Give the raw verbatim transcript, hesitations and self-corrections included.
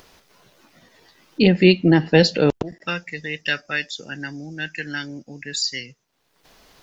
Ihr Weg nach Westeuropa gerät dabei zu einer monatelangen Odyssee.